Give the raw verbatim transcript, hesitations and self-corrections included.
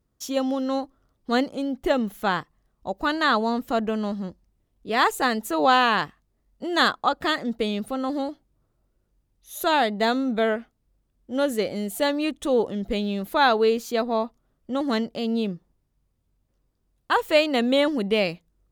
hyia mu no wɔn ntam fa ɔkwan a wɔmfa do no ho. Yɛasantewa a na ɔka mpanyimfo no ho sɔre dɛm ber no dze nsɛm yi too mpanyimfo a woehyia hɔ no hɔn enyim. Afei na mehu dɛ